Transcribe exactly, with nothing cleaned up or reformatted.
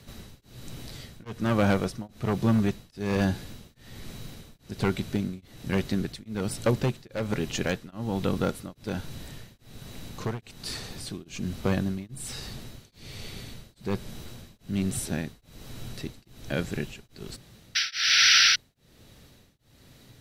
Right now I have a small problem with uh, the target being right in between those. I'll take the average right now, although that's not the correct solution by any means. So that means I take the average of those.